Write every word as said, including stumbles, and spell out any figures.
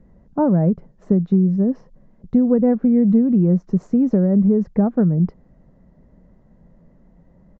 "All right," said Jesus. "Do whatever your duty is to Caesar and his government."